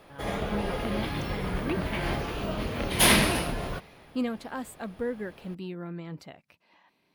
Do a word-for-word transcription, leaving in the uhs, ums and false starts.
You know, to us, a burger can be romantic.